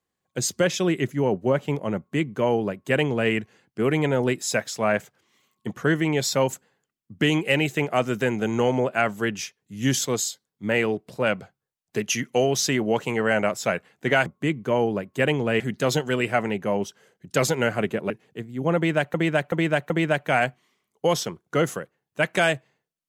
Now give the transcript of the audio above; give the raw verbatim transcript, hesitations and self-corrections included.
especially if you are working on a big goal like getting laid, building an elite sex life, improving yourself, being anything other than the normal, average, useless male pleb that you all see walking around outside. The guy with a big goal like getting laid, who doesn't really have any goals, who doesn't know how to get laid. If you want to be that, be that, be that, be that guy, awesome, go for it. That guy